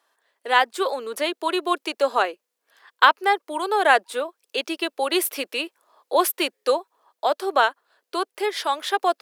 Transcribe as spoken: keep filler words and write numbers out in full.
রাজ্য অনুযায়ী পরিবর্তিত হয়। আপনার পুরনো রাজ্য এটিকে পরিস্থিতি, অস্তিত্ব অথবা তথ্যের শংসাপত্র